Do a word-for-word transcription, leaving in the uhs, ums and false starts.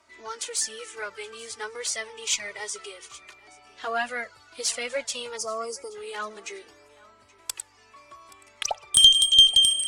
once received Robinho's number seventy shirt as a gift. However, his favorite team has always been Real Madrid.